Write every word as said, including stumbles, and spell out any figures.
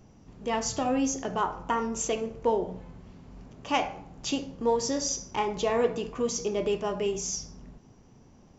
There Are stories about Tan Seng Poh, Catchick Moses and Gerald De Cruz in The Database